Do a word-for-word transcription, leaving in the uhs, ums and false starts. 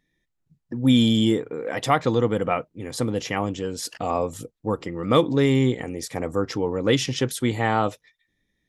we, I talked a little bit about, you know, some of the challenges of working remotely and these kind of virtual relationships we have.